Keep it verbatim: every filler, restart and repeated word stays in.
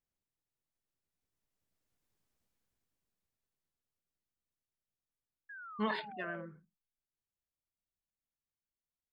Ouais, carrément.